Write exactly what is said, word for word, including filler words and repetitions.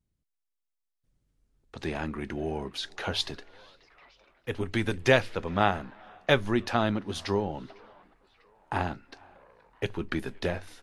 But the angry dwarves cursed it. It would be the death of a man every time it was drawn, and it would be the death